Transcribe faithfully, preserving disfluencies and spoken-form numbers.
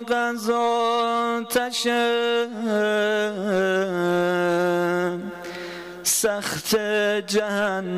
gaz آتشه سخت جهنم